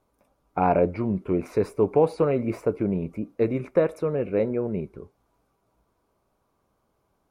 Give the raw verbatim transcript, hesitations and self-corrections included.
Ha raggiunto il sesto posto negli Stati Uniti ed il terzo nel Regno Unito.